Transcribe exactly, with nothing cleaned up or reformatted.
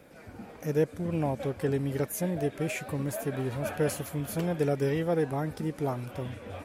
Ed è pur noto che le migrazioni dei pesci commestibili sono spesso funzione della deriva dei banchi di plancton.